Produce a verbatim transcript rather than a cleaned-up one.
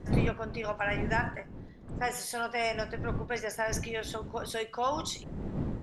estoy yo contigo para ayudarte. ¿Sabes? Eso no te, no te preocupes, ya sabes que yo soy, soy coach.